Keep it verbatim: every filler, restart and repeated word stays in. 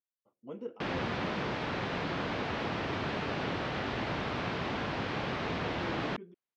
When did I?